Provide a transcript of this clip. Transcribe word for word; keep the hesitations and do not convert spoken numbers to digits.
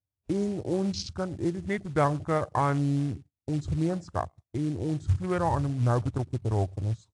En ons kan het dit net te danke aan ons gemeenskap en ons glo daaraan om nou betrokke te raak in ons